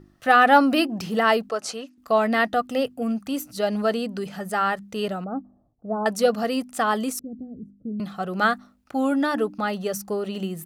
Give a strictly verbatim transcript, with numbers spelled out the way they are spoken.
प्रारम्भिक ढिलाइपछि, कर्नाटकले उन्तिस जनवरी दुई हजार तेह्रमा राज्यभरि चालिसवटा स्क्रिनहरूमा पूर्ण रूपमा यसको रिलिज